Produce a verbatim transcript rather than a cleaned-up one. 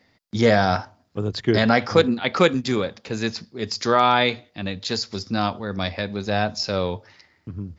Yeah. Well, that's good. And I couldn't I couldn't do it because it's it's dry and it just was not where my head was at. So mm-hmm.